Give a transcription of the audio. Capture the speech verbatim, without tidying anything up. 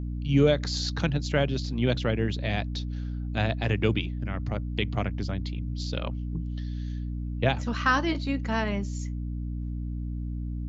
U X content strategists and U X writers at uh, at Adobe in our pro big product design team. So, yeah. So how did you guys